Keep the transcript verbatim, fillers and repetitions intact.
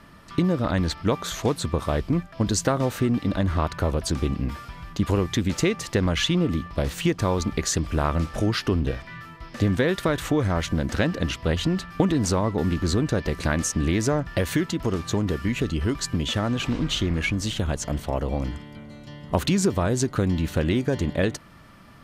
Innere eines Blocks vorzubereiten und es daraufhin in ein Hardcover zu binden. Die Produktivität der Maschine liegt bei viertausend Exemplaren pro Stunde. Dem weltweit vorherrschenden Trend entsprechend und in Sorge um die Gesundheit der kleinsten Leser erfüllt die Produktion der Bücher die höchsten mechanischen und chemischen Sicherheitsanforderungen. Auf diese Weise können die Verleger den Eltern